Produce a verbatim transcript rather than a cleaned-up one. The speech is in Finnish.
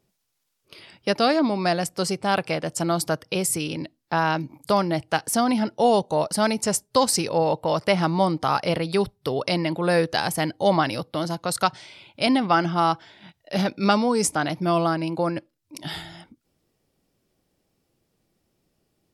Ja toi on mun mielestä tosi tärkeää, että sä nostat esiin ää, ton, että se on ihan ok, se on itse asiassa tosi ok tehdä montaa eri juttua ennen kuin löytää sen oman juttuunsa, koska ennen vanhaa mä muistan, että me ollaan niin kuin